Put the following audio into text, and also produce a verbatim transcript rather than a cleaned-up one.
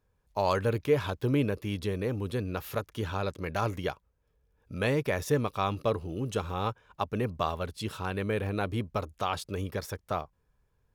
Order کے حتمی نتیجے نے مجھے نفرت کی حالت میں ڈال دیا۔ میں ایک ایسے مقام پر ہوں جہاں اپنے باورچی خانے میں رہنا بھی برداشت نہیں کر سکتا۔